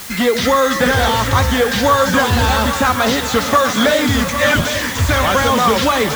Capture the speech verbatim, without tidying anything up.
Get word down, I get word down every time I hit your first lady. Seven rounds away.